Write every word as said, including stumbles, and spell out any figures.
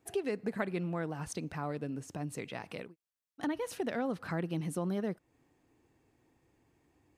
Let's give it the cardigan more lasting power than the Spencer jacket. And I guess for the Earl of Cardigan, his only other